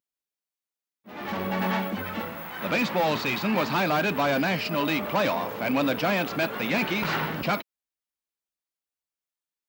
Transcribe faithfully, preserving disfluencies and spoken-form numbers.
The baseball season was highlighted by a National League playoff, and when the Giants met the Yankees, Chuck